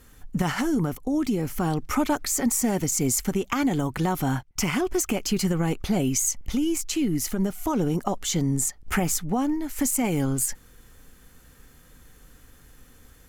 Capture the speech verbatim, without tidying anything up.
the home of audiophile products and services for the analogue lover. To help us get you to the right place, please choose from the following options. Press one for sales.